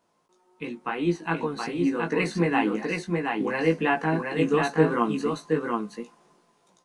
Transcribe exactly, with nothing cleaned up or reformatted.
El país ha conseguido tres medallas, tres medallas, una de plata una de y, dos de bronce, y dos de bronce.